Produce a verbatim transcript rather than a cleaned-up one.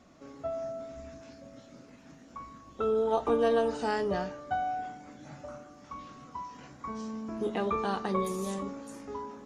Kung ako na lang sana, hindi ako kaanyan yan.